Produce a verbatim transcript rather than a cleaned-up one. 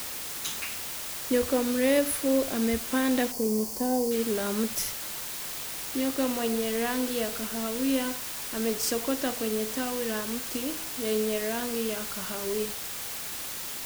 Nyoka mrefu amepanda kwenye tawi la mti. Nyoka mwenye rangi ya kahawia amejisokota kwenye tawi la mti lenye rangi ya kahawia.